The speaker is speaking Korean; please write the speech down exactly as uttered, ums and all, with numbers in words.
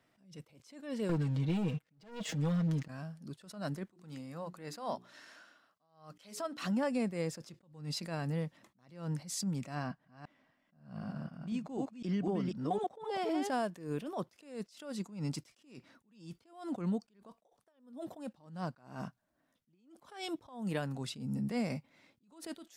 이제 대책을 세우는 일이 굉장히 중요합니다. 놓쳐서는 안 될 부분이에요. 그래서 어, 개선 방향에 대해서 짚어보는 시간을 마련했습니다. 아, 미국, 일본, 홍콩의 행사들은 어떻게 치러지고 있는지, 특히 우리 이태원 골목길과 꼭 닮은 홍콩의 번화가 린콰인펑이라는 곳이 있는데 이곳에도